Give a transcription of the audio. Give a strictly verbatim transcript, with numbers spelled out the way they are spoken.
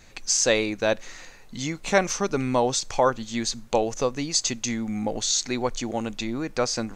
say that you can for the most part use both of these to do mostly what you want to do. It doesn't